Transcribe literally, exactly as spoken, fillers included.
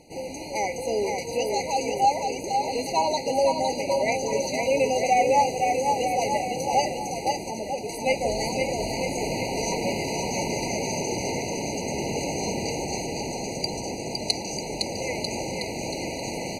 Alright, so just like how you are, it's kind of like a little mermaid, right? Where you're leaning over that rock, just like that. But I'm going to put the snake around it.